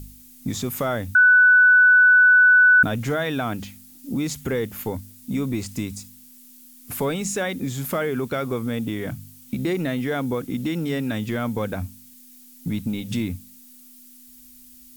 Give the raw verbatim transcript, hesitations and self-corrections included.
Yusufari. Na dry land we spread for Yobe State. For inside Yusufari local government area, it dey Nigerian but it dey near Nigerian border with Niger.